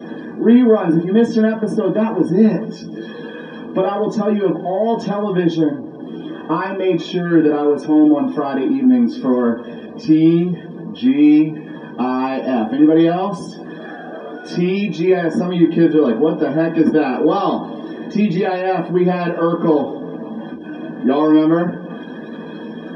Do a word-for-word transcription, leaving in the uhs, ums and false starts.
Reruns, if you missed an episode, that was it. But I will tell you, of all television, I made sure that I was home on Friday evenings for T G I F. Anybody else? T G I F. Some of you kids are like, what the heck is that? Well, T G I F, we had Urkel. Y'all remember?